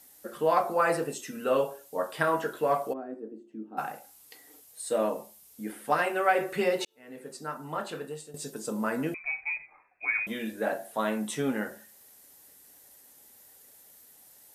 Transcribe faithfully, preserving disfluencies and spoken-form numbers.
Or clockwise if it's too low, or counterclockwise if it's too high. So you find the right pitch, and if it's not much of a distance, if it's a minute, use that fine tuner.